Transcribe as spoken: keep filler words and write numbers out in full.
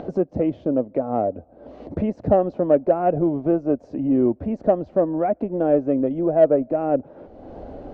visitation of God. Peace comes from a God who visits you. Peace comes from recognizing that you have a God